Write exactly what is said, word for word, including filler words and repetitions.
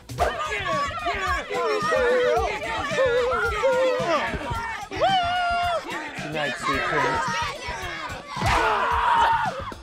Good night, sweet prince.